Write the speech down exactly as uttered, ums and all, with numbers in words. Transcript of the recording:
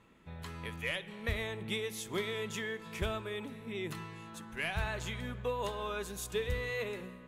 If that man gets wind you're coming, he'll surprise you boys instead.